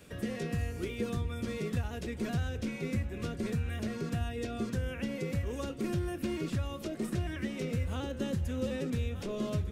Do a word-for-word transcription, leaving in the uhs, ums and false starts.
ويوم ميلادك اكيد ما كنا الا يوم عيد والكل في شوفك سعيد هذا التويمي فوق